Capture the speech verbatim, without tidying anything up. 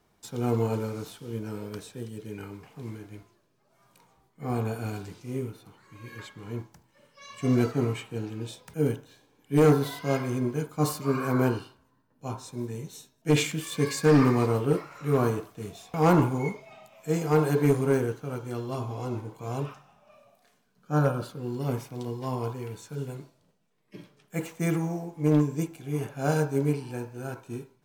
Selamu ala Resulina ve seyyidina Muhammedin ve ala alihi ve sahbihi ecmain. Cümleten hoş geldiniz. Evet, Riyazu Salihin'de Kasr-ül Emel bahsindeyiz. beş yüz seksen numaralı rivayetteyiz. Anhu, ey an Ebi Hureyre radıyallahu anhu kal, kâle Resulullah sallallahu aleyhi ve sellem, ektiru min zikri hâdimil lezzâti